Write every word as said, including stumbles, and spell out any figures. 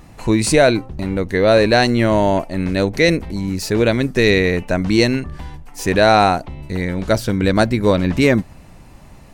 judicial en lo que va del año en Neuquén y seguramente también será eh, un caso emblemático en el tiempo.